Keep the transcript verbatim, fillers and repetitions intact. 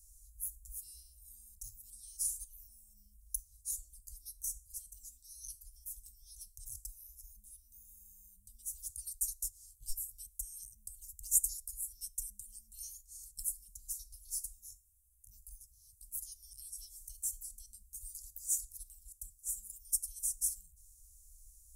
vous pouvez euh, travailler sur, la, sur le commit aux États-Unis et comment finalement il est porteur d'une, de messages politiques. Là, vous mettez de l'art plastique, vous mettez de l'anglais et vous mettez aussi de l'histoire. D'accord ? Donc vraiment, ayez en tête cette idée de pluridisciplinarité. C'est vraiment ce qui est essentiel.